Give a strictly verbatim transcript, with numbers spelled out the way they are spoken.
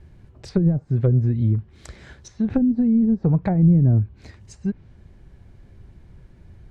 剩下十分之一。十分之一是什么概念呢？十